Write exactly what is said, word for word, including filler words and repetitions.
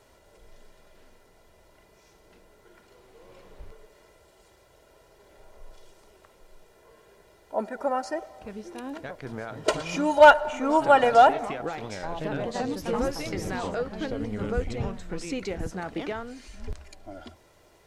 On peut commencer? J'ouvre, j'ouvre les votes. The vote is now open. The voting procedure has now begun.